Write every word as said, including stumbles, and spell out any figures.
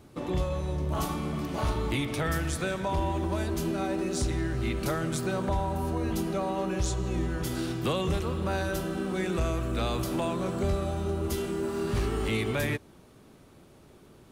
He turns them on when night is here. He turns them off when dawn is near. The little man we loved of long ago. He made